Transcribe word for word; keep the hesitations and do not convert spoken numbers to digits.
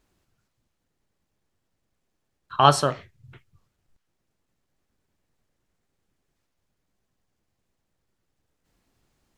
حصل.